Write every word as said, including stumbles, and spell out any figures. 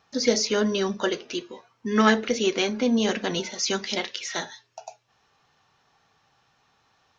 asociación ni un colectivo, no hay presidente ni organización jerarquizada.